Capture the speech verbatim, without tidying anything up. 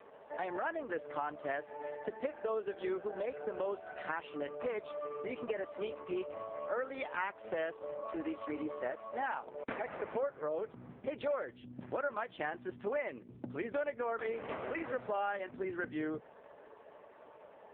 I am running this contest to pick those of you who make the most passionate pitch so you can get a sneak peek, early access to these three D sets now. Tech support wrote, "Hey George, what are my chances to win? Please don't ignore me, please reply, and please review